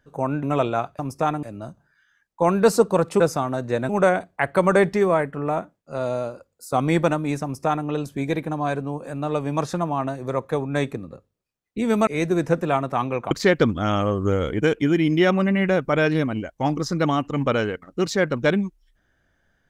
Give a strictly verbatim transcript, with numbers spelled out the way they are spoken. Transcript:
കൊണ്ടങ്ങളല്ല സംസ്ഥാനം എന്ന് കോൺഗ്രസ് കുറച്ചുകൂടെയാണ് ജനങ്ങളുടെ അക്കമഡേറ്റീവ് ആയിട്ടുള്ള സമീപനം ഈ സംസ്ഥാനങ്ങളിൽ സ്വീകരിക്കണമായിരുന്നു എന്നുള്ള വിമർശനമാണ് ഇവരൊക്കെ ഉന്നയിക്കുന്നത്. ഈ വിമർശനം ഏത് വിധത്തിലാണ് താങ്കൾ? തീർച്ചയായിട്ടും ഇത് ഇതൊരു ഇന്ത്യ മുന്നണിയുടെ പരാജയമല്ല, കോൺഗ്രസിന്റെ മാത്രം പരാജയമാണ്. തീർച്ചയായിട്ടും കാര്യം